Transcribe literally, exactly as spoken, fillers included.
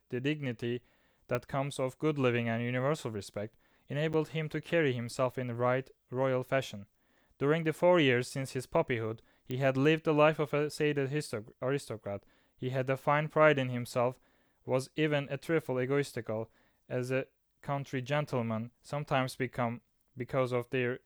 the dignity that comes of good living and universal respect, enabled him to carry himself in right royal fashion. During the four years since his puppyhood, he had lived the life of a sated aristocrat. He had a fine pride in himself, was even a trifle egoistical, as a country gentleman sometimes become because of their